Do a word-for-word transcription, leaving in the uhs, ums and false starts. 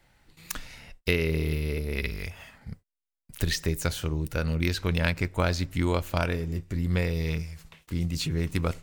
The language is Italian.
E tristezza assoluta, non riesco neanche quasi più a fare le prime quindici venti battute